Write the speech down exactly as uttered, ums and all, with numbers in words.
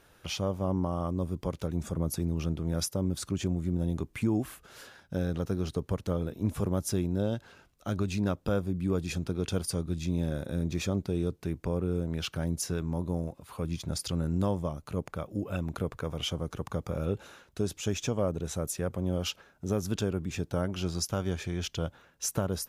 Warszawa ma nowy portal informacyjny Urzędu Miasta. My w skrócie mówimy na niego piów, dlatego że to portal informacyjny, a godzina P wybiła dziesiątego czerwca o godzinie dziesiątej i od tej pory mieszkańcy mogą wchodzić na stronę nowa kropka u m kropka warszawa kropka p l. To jest przejściowa adresacja, ponieważ zazwyczaj robi się tak, że zostawia się jeszcze stare